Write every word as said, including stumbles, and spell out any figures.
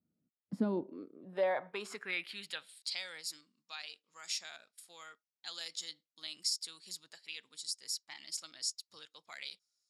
So they're basically accused of terrorism by Russia for alleged links to Hizb ut-Tahrir, which is this pan-Islamist political party.